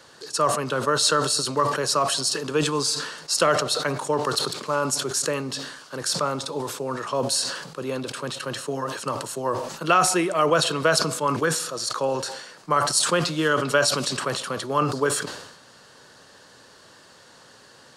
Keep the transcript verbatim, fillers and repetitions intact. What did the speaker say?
It's offering diverse services and workplace options to individuals, startups and corporates, with plans to extend and expand to over four hundred hubs by the end of twenty twenty-four, if not before. And lastly, our Western Investment Fund, W I F, as it's called, marked its twentieth year of investment in twenty twenty-one. The W I F